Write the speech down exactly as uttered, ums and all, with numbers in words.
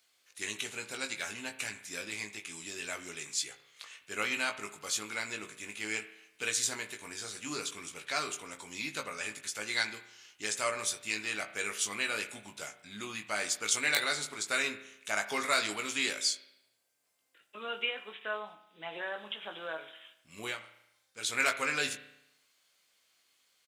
Tienen que enfrentar la llegada de una cantidad de gente que huye de la violencia. Pero hay una preocupación grande en lo que tiene que ver precisamente con esas ayudas, con los mercados, con la comidita para la gente que está llegando. Y a esta hora nos atiende la personera de Cúcuta, Ludy Páez. Personera, gracias por estar en Caracol Radio. Buenos días. Buenos días, Gustavo. Me agrada mucho saludarlos. Muy amable. Personera, ¿cuál es la diferencia?